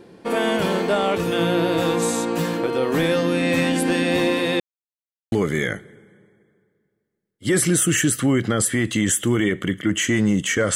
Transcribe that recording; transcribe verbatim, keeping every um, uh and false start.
Если существует на свете история приключений часто